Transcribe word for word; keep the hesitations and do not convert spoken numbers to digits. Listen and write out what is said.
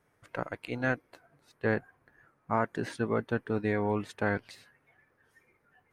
After Akhenaten's death, artists reverted to their old styles.